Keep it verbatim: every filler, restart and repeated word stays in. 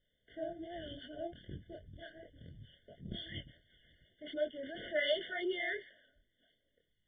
From now, huh? What time? What time? Is my giver safe right here?